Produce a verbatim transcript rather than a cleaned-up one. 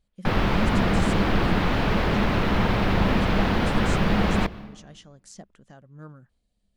If it please you to say anything, which I shall accept without a murmur.